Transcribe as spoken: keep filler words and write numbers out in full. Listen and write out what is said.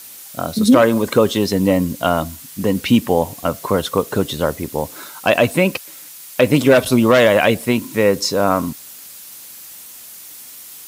Uh, so mm-hmm. starting with coaches and then uh, then people, of course, co- coaches are people. I, I think I think you're absolutely right. I, I think that um,